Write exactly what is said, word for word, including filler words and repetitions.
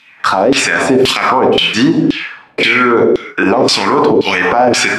travail, c'est assez frappant et tu te dis que l'un sans l'autre, on pourrait pas, c'est